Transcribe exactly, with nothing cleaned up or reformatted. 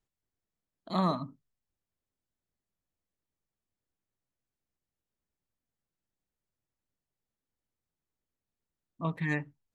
嗯，OK。